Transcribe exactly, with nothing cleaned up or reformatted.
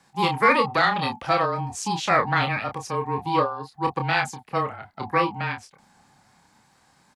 The inverted dominant pedal in the C-sharp minor episode reveals, with the massive coda, a great master.